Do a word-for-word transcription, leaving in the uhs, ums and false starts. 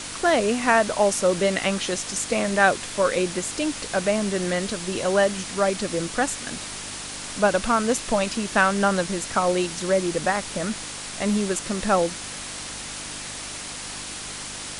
Clay had also been anxious to stand out for a distinct abandonment of the alleged right of impressment, but upon this point he found none of his colleagues ready to back him, and he was compelled